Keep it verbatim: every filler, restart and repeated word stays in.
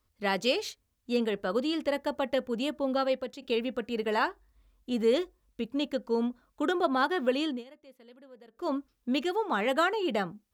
ராஜேஷ், எங்கள் பகுதியில் திறக்கப்பட்ட புதிய பூங்காவைப் பற்றி கேள்விப்பட்டீர்களா? இது பிக்னிக்குக்கும் குடும்பமாக வெளியில் நேரத்தை செலவிடுவதற்கும் மிகவும் அழகான இடம்.